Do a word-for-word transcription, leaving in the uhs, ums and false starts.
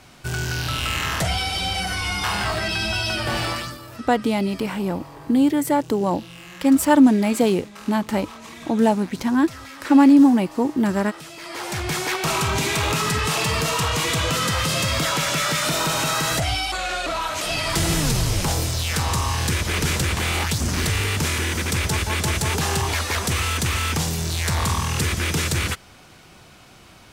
बादियानि देहायाव नैरोजा द'आव केन्सार मोननाय जायो, नाथाय अब्लाबो बिथाङा खामानि मावनायखौ नागाराखै।